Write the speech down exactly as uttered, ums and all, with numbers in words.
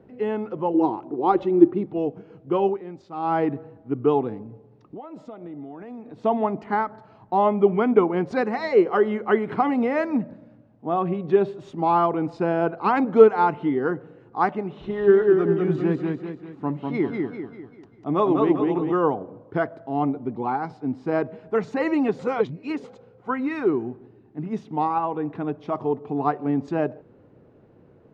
in the lot, watching the people go inside the building. One Sunday morning, someone tapped on the window and said, "Hey, are you, are you coming in?" Well, he just smiled and said, "I'm good out here. I can hear the music from here." Another week, a little girl pecked on the glass and said, "They're saving a feast for you." And he smiled and kind of chuckled politely and said,